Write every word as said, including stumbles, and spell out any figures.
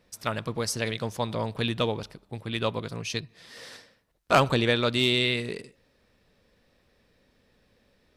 strane, poi può essere che mi confondo con quelli dopo, perché con quelli dopo che sono usciti. Però comunque a livello di